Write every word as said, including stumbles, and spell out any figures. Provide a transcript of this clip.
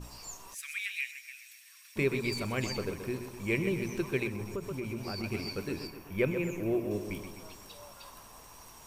தேவையை சமாளிப்பதற்கு எண்ணெய் வித்துக்களின் உற்பத்தியையும் அதிகரிப்பது எம் என் ஓ ஓ பி.